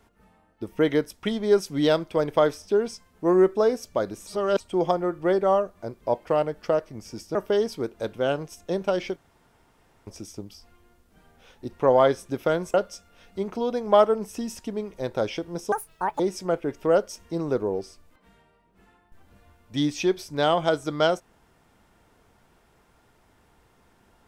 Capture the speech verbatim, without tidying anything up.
The frigate's previous V M twenty-five Sters were replaced by the S R S two hundred radar and optronic tracking system interface with advanced anti-ship systems. It provides defense threats, including modern sea-skimming anti-ship missiles or asymmetric threats in littorals. These ships now has the mass